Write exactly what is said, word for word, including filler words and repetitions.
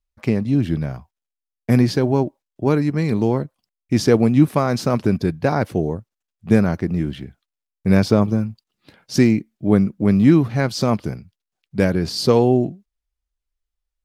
I can't use you now. And he said, well, what do you mean, Lord? He said, when you find something to die for, then I can use you. Isn't that something? See, when when you have something that is so